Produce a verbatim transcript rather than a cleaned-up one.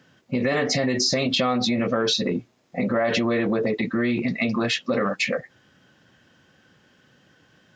He then attended Saint John's University and graduated with a degree in English literature.